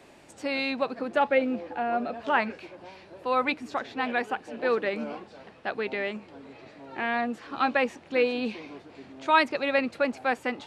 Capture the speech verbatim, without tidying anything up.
to what we call dubbing um, a plank for a reconstruction Anglo-Saxon building that we're doing. And I'm basically trying to get rid of any twenty-first century